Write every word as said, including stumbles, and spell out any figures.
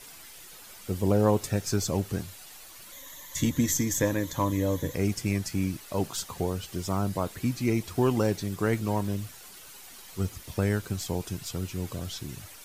the Valero Texas Open, T P C San Antonio, the A T and T Oaks course, designed by P G A Tour legend Greg Norman with player consultant Sergio Garcia.